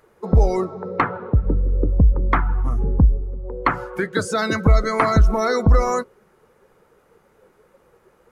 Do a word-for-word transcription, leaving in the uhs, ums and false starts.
Ты касанием пробиваешь мою бронь.